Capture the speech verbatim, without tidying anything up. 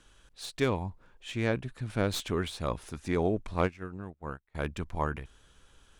Still, she had to confess to herself that the old pleasure in her work had departed.